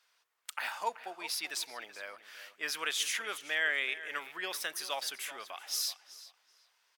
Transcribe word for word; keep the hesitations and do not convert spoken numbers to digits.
I hope what we see this morning, though, is what is true of Mary in a real sense is also true of us.